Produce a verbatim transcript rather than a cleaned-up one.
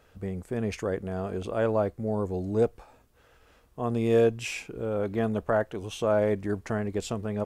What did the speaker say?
being finished right now is I like more of a lip on the edge. Uh, again, the practical side, you're trying to get something up